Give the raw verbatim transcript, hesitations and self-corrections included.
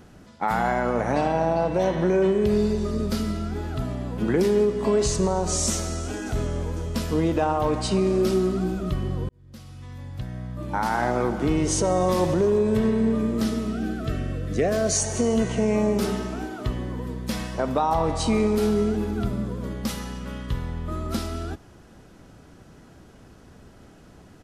I'll have a blue, blue Christmas without you. I'll be so blue just thinking about you.